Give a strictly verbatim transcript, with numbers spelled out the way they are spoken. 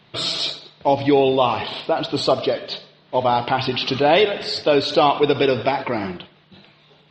of your life. That's the subject of our passage today. Let's though start with a bit of background.